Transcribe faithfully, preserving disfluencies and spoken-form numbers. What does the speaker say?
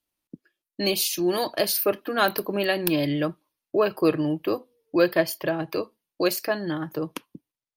Nessuno è sfortunato come l'agnello: o è cornuto, o è castrato, o è scannato.